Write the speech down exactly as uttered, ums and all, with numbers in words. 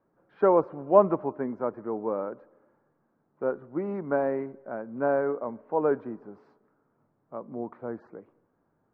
Show us wonderful things out of your word, that we may uh, know and follow Jesus uh, more closely.